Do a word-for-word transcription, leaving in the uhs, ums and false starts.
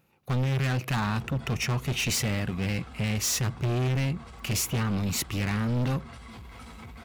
quando in realtà tutto ciò che ci serve è sapere che stiamo ispirando